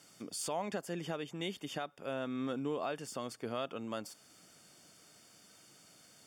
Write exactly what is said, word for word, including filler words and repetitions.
Song tatsächlich habe ich nicht. Ich habe ähm, nur alte Songs gehört und mein